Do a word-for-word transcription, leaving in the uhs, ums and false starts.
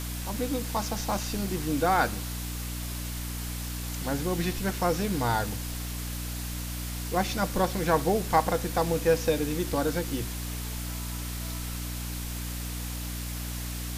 Talvez eu faça assassino divindade, mas meu objetivo é fazer mago. Eu acho que na próxima eu já vou upar para tentar manter a série de vitórias aqui.